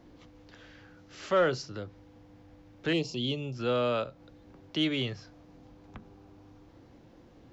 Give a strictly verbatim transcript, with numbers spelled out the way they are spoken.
First, place in the dividends.